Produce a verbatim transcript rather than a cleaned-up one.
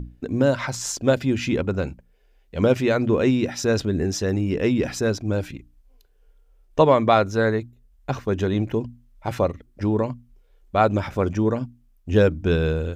ما حس، ما فيه شيء أبدا، يعني ما في عنده أي إحساس بالإنسانية، أي إحساس ما في. طبعا بعد ذلك أخفى جريمته، حفر جورة. بعد ما حفر جورة جاب